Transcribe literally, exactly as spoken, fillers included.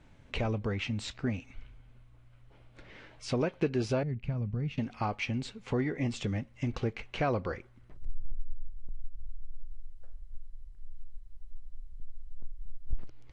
calibration screen. Select the desired calibration options for your instrument and click Calibrate.